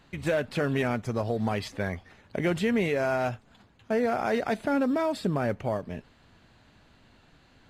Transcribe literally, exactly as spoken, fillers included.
Uh, turned me on to the whole mice thing. I go, Jimmy, uh, I, I I found a mouse in my apartment.